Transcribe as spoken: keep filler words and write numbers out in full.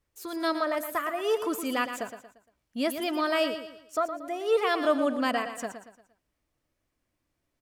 सुन्न मलाई साह्रै खुसी लाग्छ। यसले मलाई सधैँ राम्रो मुडमा राख्छ।